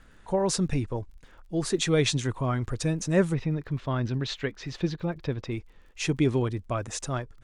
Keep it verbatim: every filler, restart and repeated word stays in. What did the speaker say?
Quarrelsome people, all situations requiring pretense, and everything that confines and restricts his physical activity should be avoided by this type.